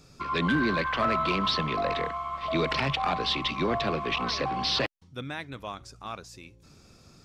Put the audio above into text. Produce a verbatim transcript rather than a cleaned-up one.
The new electronic game simulator. You attach Odyssey to your television set in seconds. The Magnavox Odyssey